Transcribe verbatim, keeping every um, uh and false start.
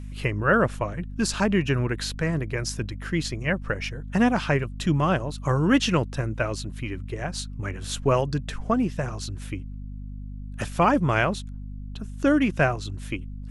became rarefied, this hydrogen would expand against the decreasing air pressure, and at a height of two miles, our original ten thousand feet of gas might have swelled to twenty thousand feet. At five miles, to thirty thousand feet.